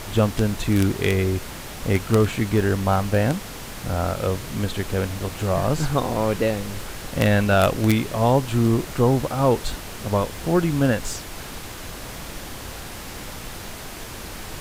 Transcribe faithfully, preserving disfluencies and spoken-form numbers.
jumped into a a grocery getter mom van uh, of Mister Kevin Hinkle Draws. Oh, dang. And uh, we all drew, drove out about forty minutes